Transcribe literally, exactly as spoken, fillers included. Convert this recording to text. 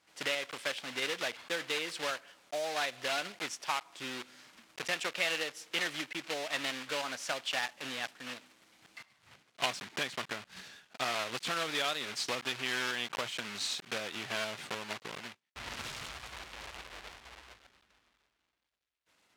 today I professionally dated. Like, there are days where all I've done is talk to potential candidates, interview people, and then go on a cell chat in the afternoon. Awesome. Thanks, Marco. Uh, let's turn it over to the audience. Love to hear any questions that you have for Marco.